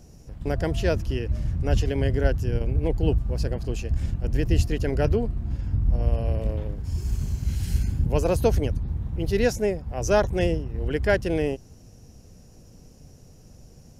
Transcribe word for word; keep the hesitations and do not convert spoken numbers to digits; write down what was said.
На Камчатке начали мы играть, ну, клуб, во всяком случае, в две тысячи третьем году. Возрастов нет. Интересный, азартный, увлекательный.